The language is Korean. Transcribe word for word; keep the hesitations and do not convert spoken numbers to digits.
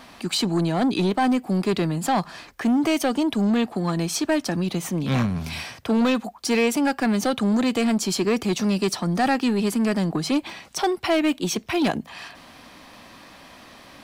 육십오 년 일반에 공개되면서 근대적인 동물공원의 시발점이 됐습니다. 음. 동물 복지를 생각하면서 동물에 대한 지식을 대중에게 전달하기 위해 생겨난 곳이 천팔백이십팔 년